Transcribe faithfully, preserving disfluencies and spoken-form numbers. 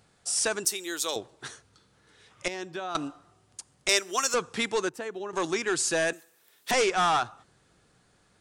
seventeen years old. And um, and one of the people at the table, one of our leaders said, hey, uh,